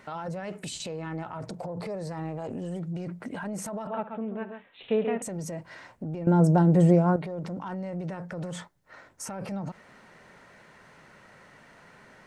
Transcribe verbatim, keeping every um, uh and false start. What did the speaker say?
Acayip bir şey yani, artık korkuyoruz yani. Bir, hani sabah kalktığımda şey derse bize bir naz, ben bir rüya gördüm. Anne bir dakika dur, sakin ol.